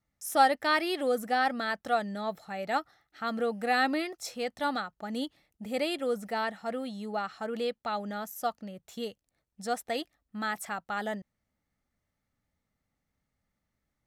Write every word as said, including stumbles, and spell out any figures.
सरकारी रोजगार मात्र नभएर हाम्रो ग्रामीण क्षेत्रमा पनि धेरै रोजगारहरू युवाहरूले पाउन सक्ने थिए, जस्तै, माछा पालन।